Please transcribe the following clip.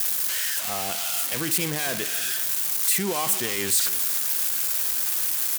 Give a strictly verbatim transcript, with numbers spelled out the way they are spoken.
Uh, every team had two off days